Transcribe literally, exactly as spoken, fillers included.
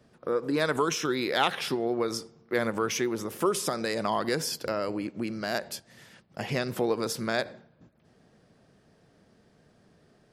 Uh, the anniversary actual was anniversary was the first Sunday in August. Uh, we we met. A handful of us met.